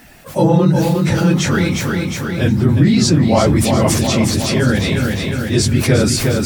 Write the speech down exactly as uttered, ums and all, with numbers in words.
own country. And the reason why we threw off the chiefs of tyranny is because